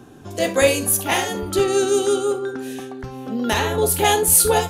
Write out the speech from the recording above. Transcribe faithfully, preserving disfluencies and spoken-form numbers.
their brains can do. Mammals can sweat